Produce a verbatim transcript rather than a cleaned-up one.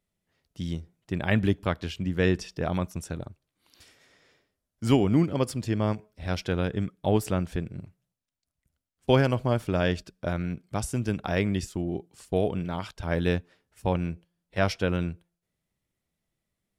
die, den Einblick praktisch in die Welt der Amazon-Seller. So, nun aber zum Thema Hersteller im Ausland finden. Vorher nochmal vielleicht, ähm, was sind denn eigentlich so Vor- und Nachteile von Herstellern